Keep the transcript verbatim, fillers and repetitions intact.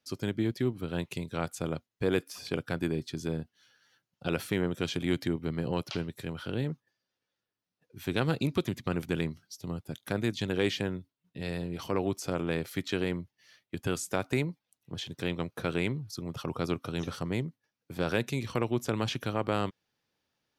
סרטונים ביוטיוב, ורנקינג רץ על הפלט של הקנדידייט, שזה אלפים במקרה של יוטיוב, ומאות במקרים אחרים, וגם האינפוטים טיפה נבדלים, זאת אומרת, הקנדידייט ג'נריישן יכול לרוץ על פיצ'רים יותר סטטיים, מה שנקראים גם קרים, זאת אומרת, חלוקה זו לקרים וחמים, והרנקינג יכול לרוץ על מה שקרה